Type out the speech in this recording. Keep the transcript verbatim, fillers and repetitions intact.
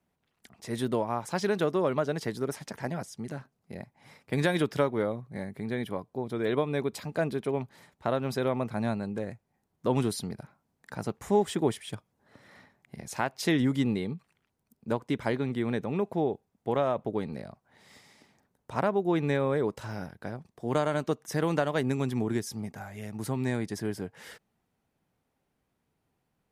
제주도, 아, 사실은 저도 얼마 전에 제주도를 살짝 다녀왔습니다. 예, 굉장히 좋더라고요. 예, 굉장히 좋았고, 저도 앨범 내고 잠깐 이제 조금 바람 좀 쐬러 한번 다녀왔는데, 너무 좋습니다. 가서 푹 쉬고 오십시오. 예, 사칠육이 님, 넉디 밝은 기운에 넉넉히 보라보고 있네요. 바라보고 있네요의 오타일까요? 보라라는 또 새로운 단어가 있는 건지 모르겠습니다. 예, 무섭네요, 이제 슬슬.